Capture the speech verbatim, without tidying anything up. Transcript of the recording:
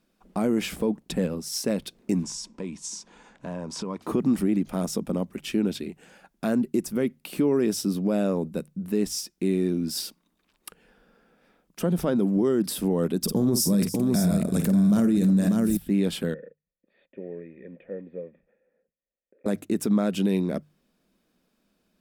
Irish folk tales set in space. Um, so I couldn't really pass up an opportunity. And it's very curious as well that this is... trying to find the words for it. It's, it's almost, almost like it's almost uh, like, like a marionette Mari- theatre story in terms of... like, it's imagining a